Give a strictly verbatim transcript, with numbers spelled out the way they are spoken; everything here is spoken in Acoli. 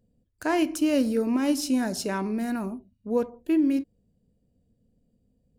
Ka itye i yo ma icing acam meno wot pi mit